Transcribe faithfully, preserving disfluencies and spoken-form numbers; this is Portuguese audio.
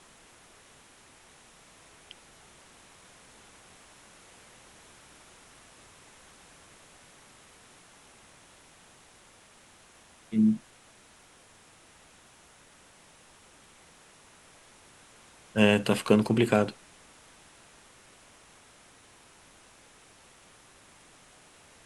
Sim. É, tá ficando complicado.